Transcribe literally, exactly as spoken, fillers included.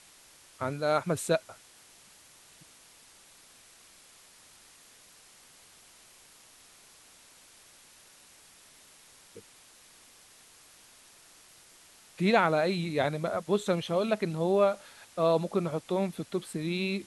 عند احمد السقا. تقيل على اي يعني، ما- بص انا مش هقول لك ان هو اه ممكن نحطهم في التوب ثلاثة